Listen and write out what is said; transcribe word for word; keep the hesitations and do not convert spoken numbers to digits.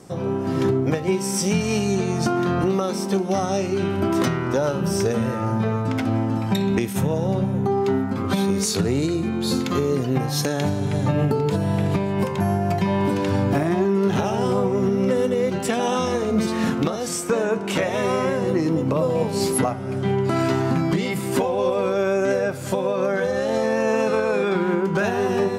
Many seas must a white dove sail before she sleeps in the sand. And how many times must the cannonballs fly before they're forever banned?